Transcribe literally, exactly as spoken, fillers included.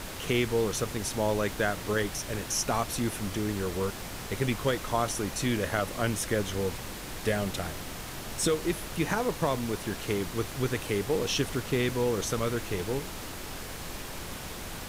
cable or something small like that breaks and it stops you from doing your work, it can be quite costly too to have unscheduled downtime. So if you have a problem with your cable, with, with a cable, a shifter cable or some other cable,